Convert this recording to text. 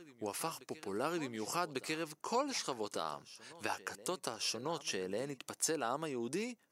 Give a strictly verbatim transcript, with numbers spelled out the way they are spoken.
הוא הפך פופולרי במיוחד בקרב כל שכבות העם, והכתות השונות שאליהן התפצל העם היהודי